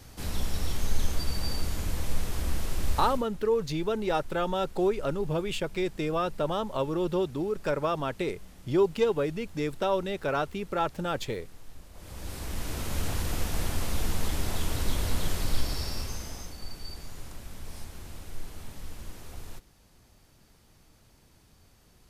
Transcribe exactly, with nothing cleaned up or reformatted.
આ મંત્રો જીવનયાત્રામાં કોઈ અનુભવી શકે તેવા તમામ અવરોધો દૂર કરવા માટે યોગ્ય વૈદિક દેવતાઓને કરાતી પ્રાર્થના છે.